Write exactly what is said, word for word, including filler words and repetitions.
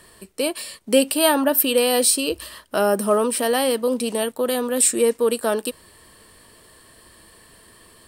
দেখে আমরা ফিরে আসি ধর্মশালায় এবং ডিনার করে আমরা শুয়ে পড়ি, কারণ কি